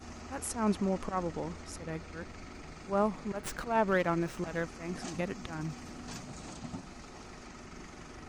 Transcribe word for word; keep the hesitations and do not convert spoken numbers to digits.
That sounds more probable, said Egbert. Well, let's collaborate on this letter of thanks and get it done.